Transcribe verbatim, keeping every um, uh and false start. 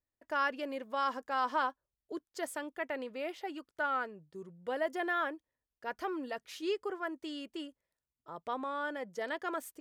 कार्यनिर्वाहकाः उच्चसङ्कटनिवेशयुक्तान् दुर्बलजनान् कथं लक्ष्यीकुर्वन्ति इति अपमानजनकम् अस्ति।